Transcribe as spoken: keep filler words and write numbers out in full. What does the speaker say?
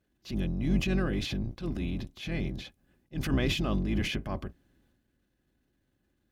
teaching a new generation to lead change. Information on leadership opportunities